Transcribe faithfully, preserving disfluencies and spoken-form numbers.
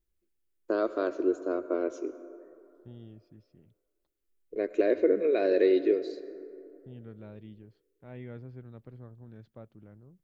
Estaba fácil, estaba fácil. Sí, sí, sí. La clave fueron los ladrillos. Y los ladrillos. Ahí vas a ser una persona con una espátula, ¿no?